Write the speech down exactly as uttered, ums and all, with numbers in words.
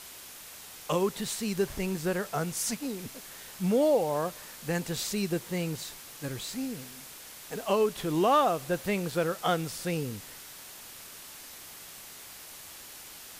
Oh, to see the things that are unseen more than to see the things that are seen. And oh, to love the things that are unseen